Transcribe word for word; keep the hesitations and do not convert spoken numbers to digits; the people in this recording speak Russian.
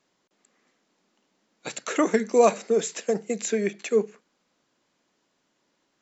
открой главную страницу ютуб